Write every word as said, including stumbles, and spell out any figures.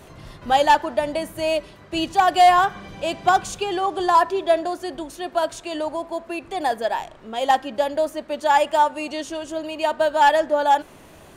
महिला को डंडे से पीटा गया। एक पक्ष के लोग लाठी डंडों से दूसरे पक्ष के लोगों को पीटते नजर आए। महिला की डंडों से पिटाई का वीडियो सोशल मीडिया पर वायरल। दौरान